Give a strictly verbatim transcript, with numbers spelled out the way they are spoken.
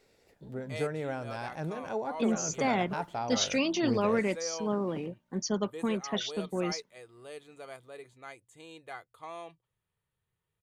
journey around that, and then I walked around for about a half hour. The stranger lowered it slowly until the point touched the boy's. At legends of athletics nineteen dot com.